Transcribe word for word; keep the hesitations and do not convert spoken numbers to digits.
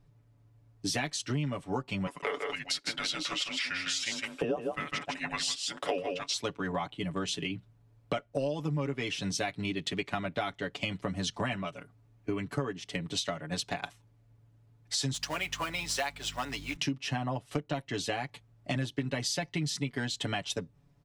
Zach's dream of working with athletes in disinterested shoes seemed far-fetched when he was in college at Slippery Rock University, but all the motivation Zach needed to become a doctor came from his grandmother, who encouraged him to start on his path. Since twenty twenty, Zach has run the YouTube channel Foot Doctor Zach and has been dissecting sneakers to match the